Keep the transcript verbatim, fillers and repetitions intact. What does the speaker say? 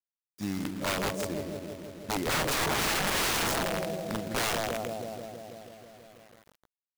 the, uh, let's see, the, you've got